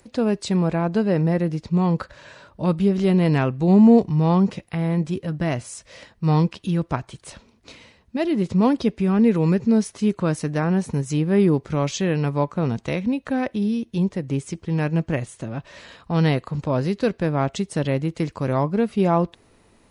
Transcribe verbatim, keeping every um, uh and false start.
Putovat ćemo radove Meredith Monk objavljene na albumu Monk and the Abyss, Monk i opatica. Meredith Monk je pionir umetnosti koja se danas nazivaju proširena vokalna tehnika i interdisciplinarna predstava. Ona je kompozitor, pevačica, reditelj, koreograf i autor